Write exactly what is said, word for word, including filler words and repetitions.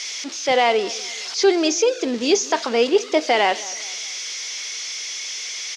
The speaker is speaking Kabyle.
tesrarist. Tulmisin n tmedyezt taqbaylit tafrart.